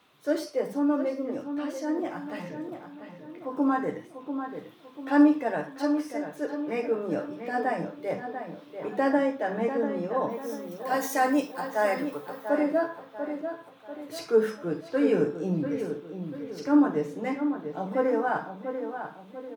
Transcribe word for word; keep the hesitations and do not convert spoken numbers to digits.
そしてその恵みを他者に与える。ここまでです。神から直接恵みをいただいて、いただいた恵みを他者に与えること、これが祝福という意味です。しかもですね、これは